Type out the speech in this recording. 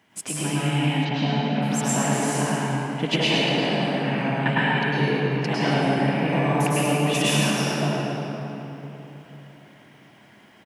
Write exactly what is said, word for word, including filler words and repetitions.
Sting my hand from side to side to check what I have to do to tell you that you're also